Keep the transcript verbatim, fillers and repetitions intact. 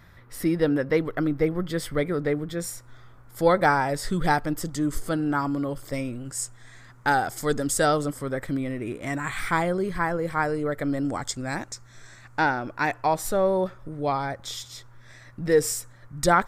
see them that they were, I mean, they were just regular. They were just four guys who happened to do phenomenal things uh, for themselves and for their community. And I highly, highly, highly recommend watching that. Um, I also watched this doc